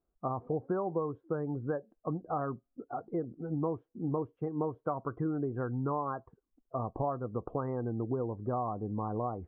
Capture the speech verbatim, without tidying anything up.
uh, fulfill those things that um, are uh, in, in most most most opportunities are not uh, part of the plan and the will of God in my life.